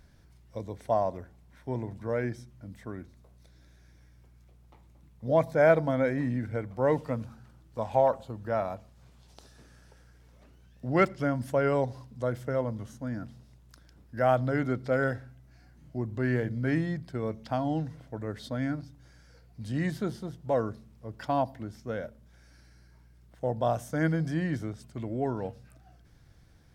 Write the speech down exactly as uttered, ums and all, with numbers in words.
of the Father, full of grace and truth. Once Adam and Eve had broken the hearts of God, with them fell, they fell into sin. God knew that there would be a need to atone for their sins. Jesus' birth accomplished that. For by sending Jesus to the world,